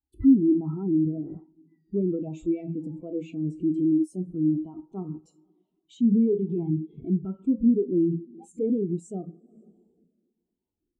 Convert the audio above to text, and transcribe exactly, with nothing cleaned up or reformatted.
Springing behind her, Rainbow Dash reacted to Fluttershy's continued suffering without thought. She reared again and bucked repeatedly, steadying herself